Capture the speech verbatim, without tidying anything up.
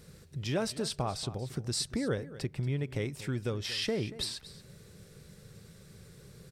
just as possible for the Spirit to communicate through those shapes